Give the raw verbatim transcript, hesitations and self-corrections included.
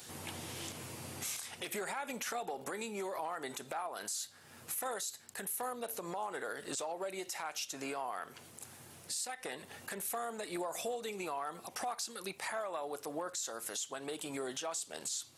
If you're having trouble bringing your arm into balance, first, confirm that the monitor is already attached to the arm. Second, confirm that you are holding the arm approximately parallel with the work surface when making your adjustments.